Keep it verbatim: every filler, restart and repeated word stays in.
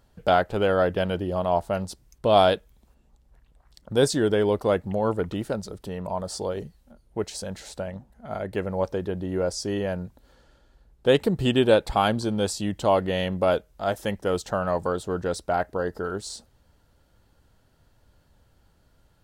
back to their identity on offense. But this year they look like more of a defensive team, honestly, which is interesting, uh, given what they did to U S C. And they competed at times in this Utah game, but I think those turnovers were just backbreakers.